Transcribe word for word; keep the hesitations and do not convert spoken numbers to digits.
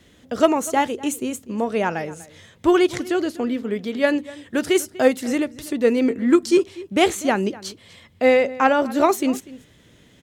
romancière et essayiste montréalaise. Pour l'écriture de son livre Le Guélion, l'autrice a utilisé le pseudonyme Louki Bersianic. Euh, alors, durant ses